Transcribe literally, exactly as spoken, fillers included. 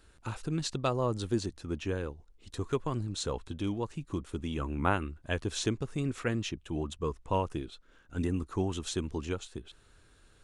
After Mister Ballard's visit to the jail, he took upon himself to do what he could for the young man, out of sympathy and friendship towards both parties, and in the cause of simple justice.